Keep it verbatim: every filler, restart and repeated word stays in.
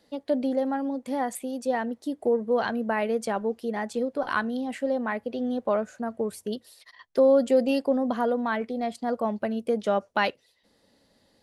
একটা ডিলেমার মধ্যে আছি যে আমি কি করব? আমি বাইরে যাব কিনা? যেহেতু আমি আসলে মার্কেটিং নিয়ে পড়াশোনা করছি। তো যদি কোনো ভালো মাল্টিন্যাশনাল কোম্পানিতে জব পাই